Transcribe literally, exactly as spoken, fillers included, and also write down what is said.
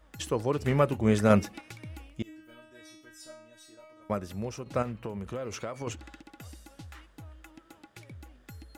Στο βόρειο τμήμα του Queensland, οι επιβαίνοντες υπέστησαν μια σειρά προγραμματισμούς όταν το μικρό αεροσκάφος